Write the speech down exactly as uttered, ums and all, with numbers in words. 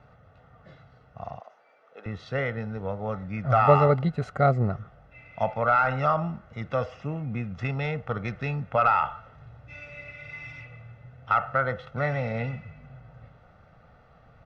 It is said in the Bhagavad Gita. В Бхагавад-гите сказано: Апарайям итасу биддхиме прагитин пара. After explaining